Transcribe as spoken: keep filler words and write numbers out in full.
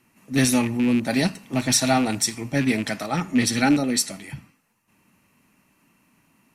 Des del voluntariat, la que serà l'enciclopèdia en català més gran de la història.